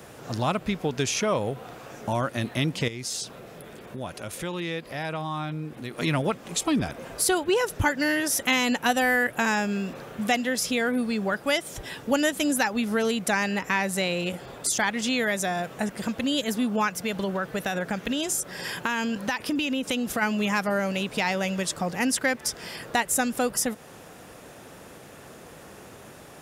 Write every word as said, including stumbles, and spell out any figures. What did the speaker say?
A lot of people at this show are an N-Case, what, affiliate, add-on, you know, what, explain that. So we have partners and other um, vendors here who we work with. One of the things that we've really done as a strategy or as a, as a company is we want to be able to work with other companies. Um, that can be anything from, we have our own A P I language called NScript that some folks have